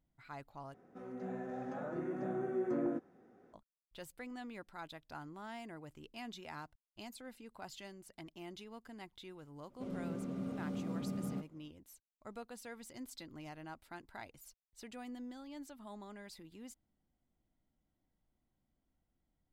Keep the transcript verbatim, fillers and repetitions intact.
high quality. Just bring them your project online or with the Angie app, answer a few questions, and Angie will connect you with local pros who match your specific needs. Or book a service instantly at an upfront price. So join the millions of homeowners who use